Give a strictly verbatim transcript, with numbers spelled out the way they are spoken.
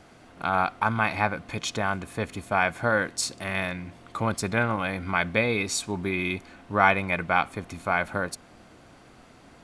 uh, I might have it pitched down to fifty-five hertz, and coincidentally my bass will be riding at about fifty-five hertz.